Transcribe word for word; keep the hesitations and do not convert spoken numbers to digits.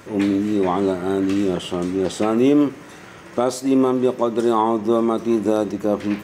أمي وعلى آله وصحبه وسلم تسليما بقدر عظمة ذاتك في